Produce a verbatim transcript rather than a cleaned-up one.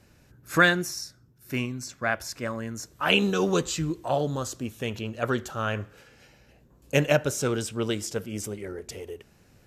Friends, fiends, rapscallions, I know what you all must be thinking every time an episode is released of Easily Irritated.